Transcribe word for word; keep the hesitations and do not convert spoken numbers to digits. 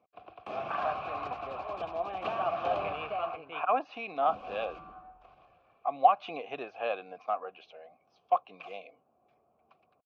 How is he not dead? I'm watching it hit his head and it's not registering. It's a fucking game.